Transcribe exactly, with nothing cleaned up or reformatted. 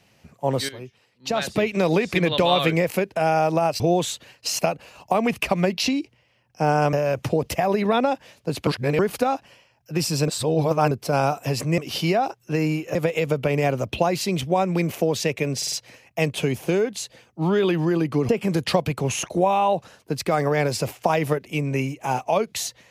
honestly. Huge. Just Massive. beaten a lip Similar in a diving mode. effort. Uh, last horse stud. I'm with Kamichi, um, a Portelli runner that's been a drifter. This is an assault that uh, has never here the ever ever been out of the placings. One win, four seconds and two thirds. Really, really good. Second to Tropical Squall that's going around as a favourite in the uh, Oaks.